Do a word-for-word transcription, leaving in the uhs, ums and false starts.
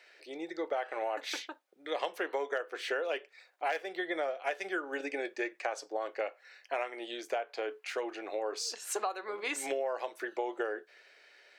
You need to go back and watch Humphrey Bogart for sure. Like, I think you're gonna, I think you're really gonna dig Casablanca, and I'm gonna use that to Trojan horse some other movies. More Humphrey Bogart.